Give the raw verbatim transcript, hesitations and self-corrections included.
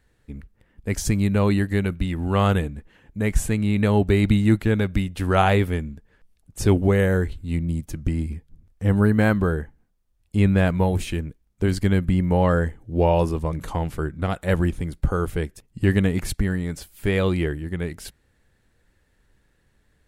Next thing you know, you're going to be running. Next thing you know, baby, you're going to be driving to where you need to be. And remember, in that motion, there's going to be more walls of uncomfort. Not everything's perfect. You're going to experience failure. You're going to experience